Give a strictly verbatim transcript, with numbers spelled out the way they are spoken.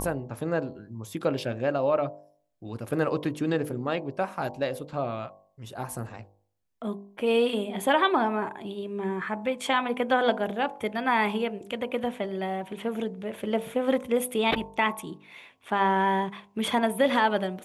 احسن، طفينا الموسيقى اللي شغاله ورا وطفينا الاوتو تيون اللي في المايك بتاعها، هتلاقي صوتها مش احسن حاجه. اوكي صراحة ما ما يعني ما حبيتش اعمل كده ولا جربت ان انا هي كده كده في ال في الفيفوريت في الفيفوريت ليست يعني بتاعتي، فمش هنزلها ابدا.